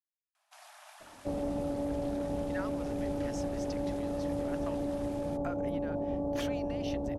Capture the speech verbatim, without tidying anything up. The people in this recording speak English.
You know, I was a bit pessimistic, to be honest with you. I thought, uh, you know, three nations, it